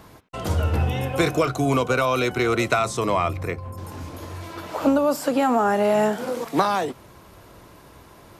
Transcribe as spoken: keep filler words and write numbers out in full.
Per qualcuno, però, le priorità sono altre. Quando posso chiamare? Mai.